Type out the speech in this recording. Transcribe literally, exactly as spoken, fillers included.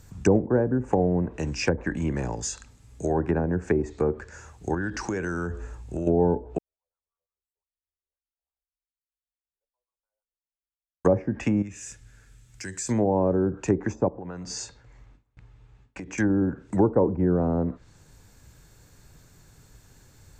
Don't grab your phone and check your emails or get on your Facebook or your Twitter or brush your teeth, drink some water, take your supplements, get your workout gear on.